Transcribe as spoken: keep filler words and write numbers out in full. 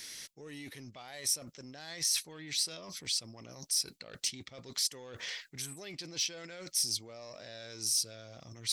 or you can buy something nice for yourself or someone else at our TeePublic store, which is linked in the show notes, as well as uh, on our